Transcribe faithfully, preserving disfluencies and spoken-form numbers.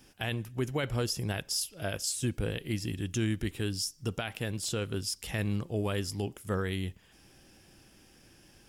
And with web hosting, that's uh, super easy to do because the backend servers can always look very